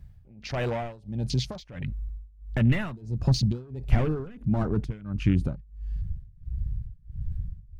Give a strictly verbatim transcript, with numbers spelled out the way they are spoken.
Trey Lyle's minutes is frustrating. And now there's a possibility that Kelly Olynyk might return on Tuesday.